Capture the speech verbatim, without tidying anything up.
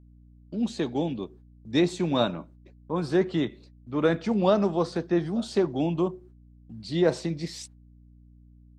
um segundo desse um ano. Vamos dizer que durante um ano você teve um segundo de, assim, de